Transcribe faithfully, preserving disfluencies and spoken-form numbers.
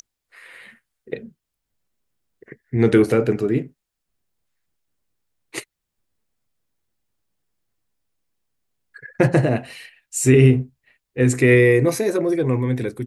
Eh, ¿No te gustaba tanto Di? Sí, es que, no sé, esa música normalmente la escucho